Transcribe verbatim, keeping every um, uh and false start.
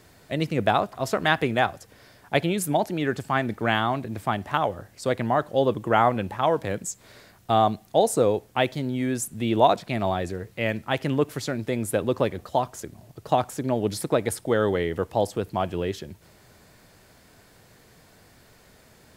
anything about, I'll start mapping it out. I can use the multimeter to find the ground and to find power. So I can mark all the ground and power pins. Um, also, I can use the logic analyzer, and I can look for certain things that look like a clock signal. A clock signal will just look like a square wave or pulse width modulation.